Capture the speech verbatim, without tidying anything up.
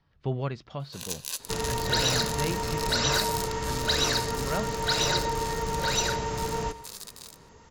for what is possible. And so they pick it up and else.